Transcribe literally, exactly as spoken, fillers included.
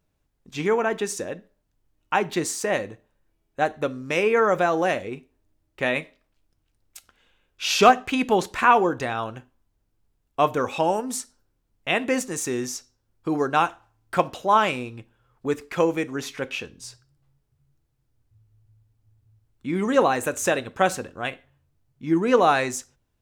Did you hear what I just said? I just said that the mayor of L A, okay, shut people's power down of their homes and businesses who were not complying with COVID restrictions. You realize that's setting a precedent, right? You realize